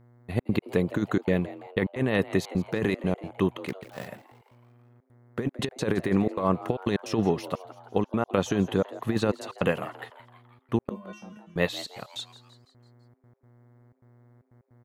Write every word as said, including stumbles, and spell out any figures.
henkisten kykyjen ja geneettisen perinnön tutkimiseen. Bene Gesserith'in mukaan Paulin suvusta oli määrä syntyä Kwisatz Haderach, tulevaisuuden Messias.